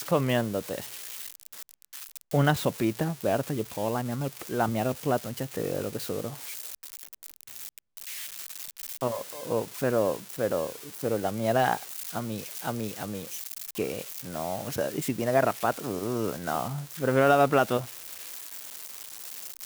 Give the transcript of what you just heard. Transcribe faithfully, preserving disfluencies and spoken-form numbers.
comiéndote una sopita, Berta, yo puedo lamear el, lamear el plato en este video de lo que sobró. Oh, oh, pero, pero, pero la mierda a mí, a mí, a mí, que no, o sea, y si tiene garrapato, uh, no, prefiero lavar plato.